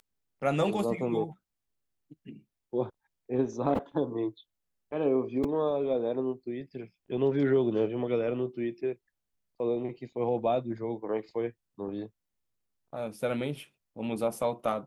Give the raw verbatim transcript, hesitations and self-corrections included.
para não conseguir gol. Pô, exatamente. Cara, eu vi uma galera no Twitter, eu não vi o jogo, né? Eu vi uma galera no Twitter falando que foi roubado o jogo, como é que foi? Não vi. Ah, sinceramente, vamos assaltado.